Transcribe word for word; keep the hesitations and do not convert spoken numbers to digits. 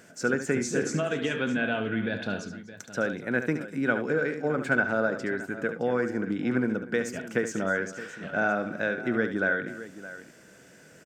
So let's say so it's not a given that I would rebaptize them. Totally. And I think, you know, all I'm trying to highlight here is that they're always going to be, even in the best yeah. case scenarios, um, uh, irregularity.